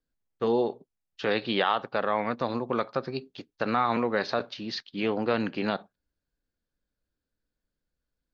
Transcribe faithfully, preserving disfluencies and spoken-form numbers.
तो जो है कि याद कर रहा हूं मैं, तो हम लोग को लगता था कि कितना हम लोग ऐसा चीज किए होंगे अनगिनत।